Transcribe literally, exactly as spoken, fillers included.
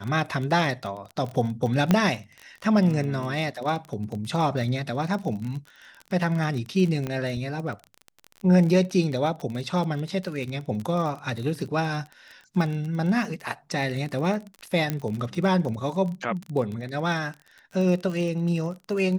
สามารถทำได้ต่อต่อผมผมรับได้ ถ้ามันเงินน้อยอะแต่ว่าผมผมชอบอะไรเงี้ยแต่ว่าถ้าผมไปทำงานอีกที่หนึ่งอะไรเงี้ยแล้วแบบเงินเยอะจริง แต่ว่าผมไม่ชอบมันไม่ใช่ตัวเองเงี้ยผมก็อาจจะรู้สึกว่ามันมันน่าอึดอัดใจอะไรเงี้ยแต่ว่าแฟนผมกับที่บ้านผมเขาก็ครับบ่นเหมือนกันนะว่า เออตัวเองมีตัวเอง